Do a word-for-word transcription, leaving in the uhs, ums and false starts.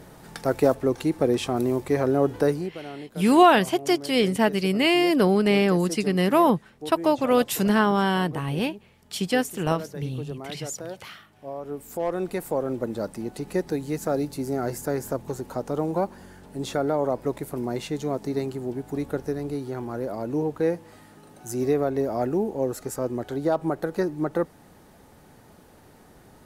ताकि आप लोग की परेशानियों के हल और दही बनाने का 유월 셋째 주에 인사드리는 오은의 오지근해로 첫 곡으로 준하와 나의 She Just Loves Me 들으셨습니다. और फौरन के फौरन बन जाती है, ठीक है। तो ये सारी चीज़ें आहिस्ता आहिस्ता आपको सिखाता रहूँगा इंशाल्लाह, और आप लोग की फरमाइशें जो आती रहेंगी वो भी पूरी करते रहेंगे। ये हमारे आलू हो गए, ज़ीरे वाले आलू, और उसके साथ मटर। ये आप मटर के मटर